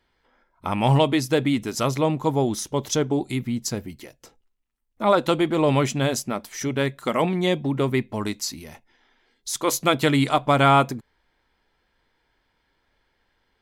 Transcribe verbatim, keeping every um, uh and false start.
A mohlo by zde být za zlomkovou spotřebu i více vidět. Ale to by bylo možné snad všude, kromě budovy policie. Zkostnatělý aparát,